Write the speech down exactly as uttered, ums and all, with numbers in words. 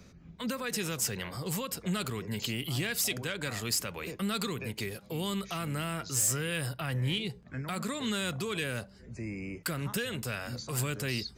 Давайте заценим. Вот нагрудники. Я всегда горжусь тобой. Нагрудники. Он, она, з, они. Огромная доля контента в этой